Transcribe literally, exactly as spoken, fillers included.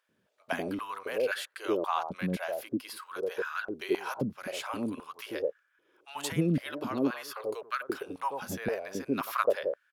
بنگلور میں رش کے اوقات میں ٹریفک کی صورتحال بے حد پریشان کن ہوتی ہے۔ مجھے ان بھیڑ بھاڑ والی سڑکوں پر گھنٹوں پھنسے رہنے سے نفرت ہے۔